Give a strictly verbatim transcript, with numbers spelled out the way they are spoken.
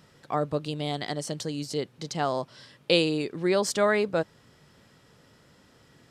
our boogeyman and essentially used it to tell a real story, but